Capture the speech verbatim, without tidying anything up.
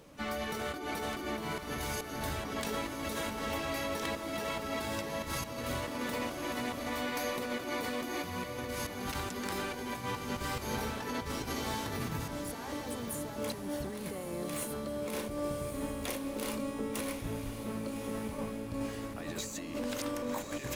I just see quite a